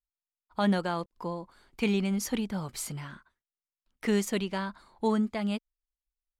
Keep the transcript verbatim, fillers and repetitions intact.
언어가 없고 들리는 소리도 없으나 그 소리가 온 땅에